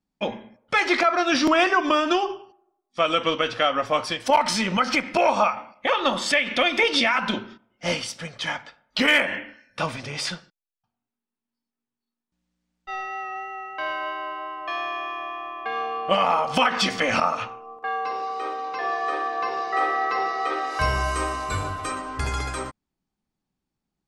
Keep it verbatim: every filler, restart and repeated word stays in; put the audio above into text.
Oh, pé de cabra no joelho, mano! Falou pelo pé de cabra, Foxy. Foxy, mas que porra! Eu não sei, tô entediado! Ei, Springtrap. Quê? Tá ouvindo isso? Ah, vai te ferrar!